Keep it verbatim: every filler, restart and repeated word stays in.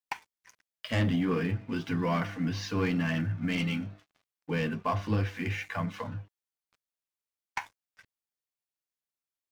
Kandiyohi was derived from a Sioux name meaning "where the buffalo fish come from".